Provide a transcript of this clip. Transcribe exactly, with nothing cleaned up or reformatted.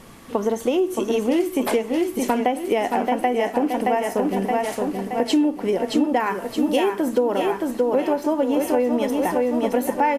Повзрослеете и вырастете из фантазии, фантазии о том, что вы особенны. Почему квир? Почему да? Почему да? Это здорово. Это здорово. У этого слова есть свое место. Просыпается